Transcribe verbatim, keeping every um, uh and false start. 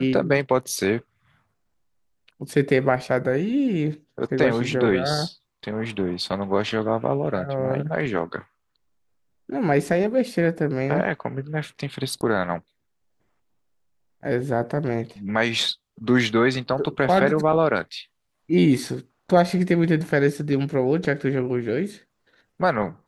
Também pode ser. Você ter baixado aí, Eu você tenho gosta de os jogar. dois. Tenho os dois. Só não gosto de jogar Valorant, Da mas hora. nós joga. Não, mas isso aí é besteira também, né? É, comigo não é- tem frescura, não. Exatamente. Mas dos dois, então, tu Qual prefere o de- Valorant? Isso. Tu acha que tem muita diferença de um para o outro, já que tu jogou os dois? Mano,